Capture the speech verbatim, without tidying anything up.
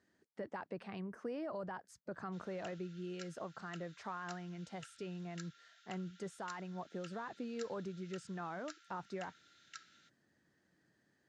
that that became clear, or that's become clear over years of kind of trialing and testing and and deciding what feels right for you? Or did you just know after your